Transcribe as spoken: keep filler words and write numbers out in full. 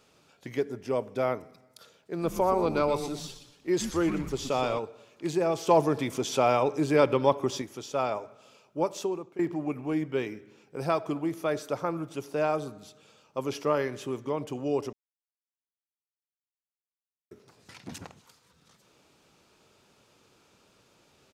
to get the job done. In the final analysis, is freedom for sale? Is our sovereignty for sale? Is our democracy for sale? What sort of people would we be, and how could we face the hundreds of thousands of Australians who have gone to war to